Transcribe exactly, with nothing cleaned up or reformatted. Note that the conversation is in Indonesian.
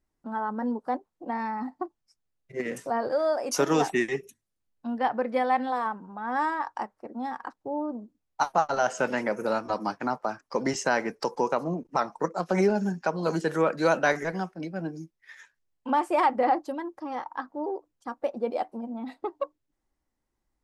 pengalaman bukan? Nah, yeah. Lalu itu seru enggak, sih. Enggak berjalan lama, akhirnya aku. Apa alasannya nggak berjalan lama? Kenapa? Kok bisa gitu? Toko kamu bangkrut apa gimana? Kamu nggak bisa jual, jual dagang apa gimana nih? Masih ada, cuman kayak aku capek jadi adminnya.